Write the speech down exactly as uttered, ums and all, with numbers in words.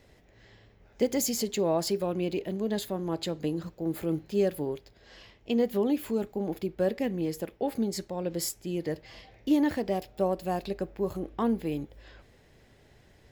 Dit is die situasie waarmee die inwoners van Matjhabeng gekonfronteer word, en dit wil nie voorkom of die burgemeester of munisipale bestuurder enige daadwerklike poging aanwend